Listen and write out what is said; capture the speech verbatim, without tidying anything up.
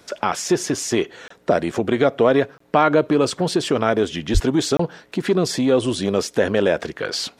A C C C, tarifa obrigatória paga pelas concessionárias de distribuição que financia as usinas termoelétricas.